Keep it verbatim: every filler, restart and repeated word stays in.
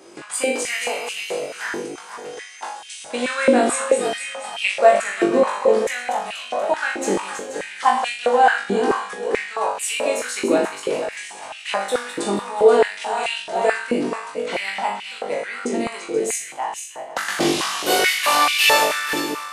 세차례 비오의 방송은 객관적이고 공정하며 포괄적인 한반도와 미얀마도 세계 소식과 함께 각종 정보와 교양, 오락 등 다양한 프로그램을 전해드리고 있습니다.